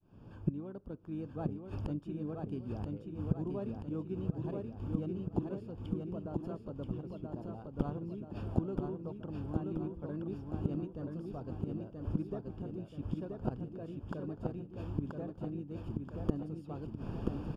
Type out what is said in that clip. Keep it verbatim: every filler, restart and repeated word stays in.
निवड प्रक्रियेद्वारे त्यांची निवड केली आहे। त्यांची निवड गुरुवारी योगिनी घारे यांनी भारत सचिव पदाचा पदभार पदाचा प्रारंभी कुलगुरू डॉक्टर मृणालिनी फडणवीस यांनी त्यांचं स्वागत केले। विद्यापीठातील शिक्षक अधिकारी कर्मचारी विद्यार्थ्यांनी देखील त्यांचं स्वागत केले।